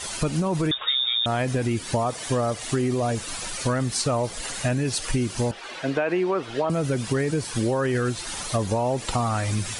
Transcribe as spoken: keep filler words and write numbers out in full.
But nobody denied that he fought for a free life for himself and his people, and that he was one of the greatest warriors of all time.